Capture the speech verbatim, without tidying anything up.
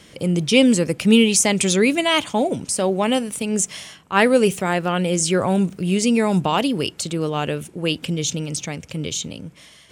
in the gyms or the community centers or even at home. So one of the things I really thrive on is your own using your own body weight to do a lot of weight conditioning and strength conditioning.